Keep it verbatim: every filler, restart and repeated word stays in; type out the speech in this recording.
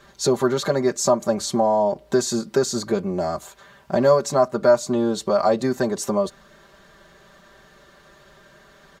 So if we're just going to get something small, this is this is good enough. I know it's not the best news, but I do think it's the most